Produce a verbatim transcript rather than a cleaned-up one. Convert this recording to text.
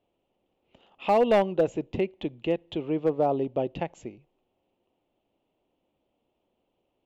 How long does it take to get to River Valley by taxi?